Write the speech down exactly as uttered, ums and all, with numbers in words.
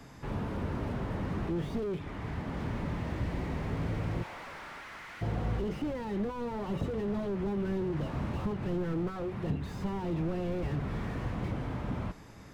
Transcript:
You see, you see, I know, I see an old woman pumping her mouth and sideways and